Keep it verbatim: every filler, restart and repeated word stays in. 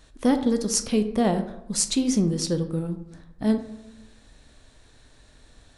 That little skate there was teasing this little girl, and